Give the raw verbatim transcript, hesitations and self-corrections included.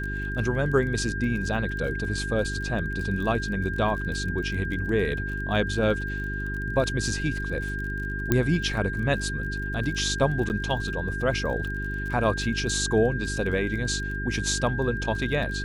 and remembering Missus Dean's anecdote of his first attempt at enlightening the darkness in which he had been reared, I observed, "But, Missus Heathcliff, we have each had a commencement, and each stumbled and tottered on the threshold. Had our teachers scorned instead of aiding us, we should stumble and totter yet.